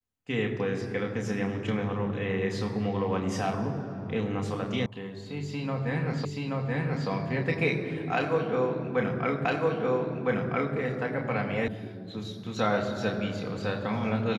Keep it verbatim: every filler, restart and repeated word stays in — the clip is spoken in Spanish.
que pues creo que sería mucho mejor eh, eso como globalizarlo en una sola tienda. Que sí, sí, no, tienes razón, sí, no, tienes razón. Fíjate que algo yo, bueno, al- algo yo, bueno, algo que destaca para mí es sus, tú sabes, su servicio. O sea, estamos hablando